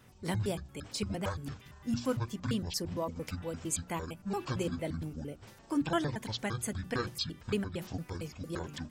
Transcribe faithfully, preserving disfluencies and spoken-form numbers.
L'ambiente ci guadagna. Informati prima sul luogo che vuoi visitare, non cadere dalle nuvole. Controlla la trasparenza dei prezzi prima di affrontare il tuo viaggio.